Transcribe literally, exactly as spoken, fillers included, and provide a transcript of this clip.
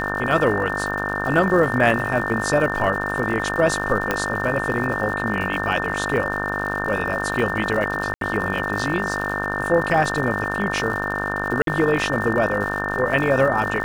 In other words, a number of men have been set apart for the express purpose of benefiting the whole community by their skill, whether that skill be directed to the healing of disease, the forecasting of the future, the regulation of the weather, or any other object